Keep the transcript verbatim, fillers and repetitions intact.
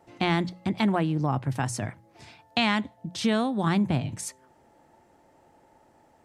and an N Y U law professor, and Jill Wine-Banks,